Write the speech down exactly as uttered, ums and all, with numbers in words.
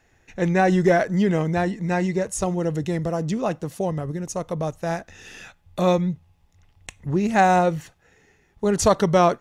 And now you got, you know, now, now you get somewhat of a game. But I do like the format. We're going to talk about that. Um, we have, we're going to talk about